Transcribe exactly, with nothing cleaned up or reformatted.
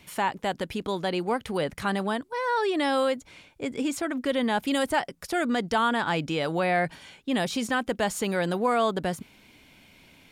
fact that the people that he worked with kind of went, well, you know, it, it, he's sort of good enough. You know, it's that sort of Madonna idea where, you know, she's not the best singer in the world, the best.